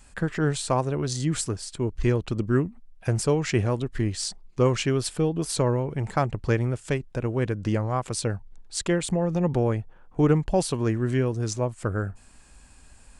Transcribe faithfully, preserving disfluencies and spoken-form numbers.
Kircher saw that it was useless to appeal to the brute, and so she held her peace, though she was filled with sorrow in contemplating the fate that awaited the young officer, scarce more than a boy, who had impulsively revealed his love for her.